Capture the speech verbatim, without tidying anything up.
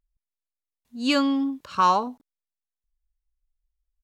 樱桃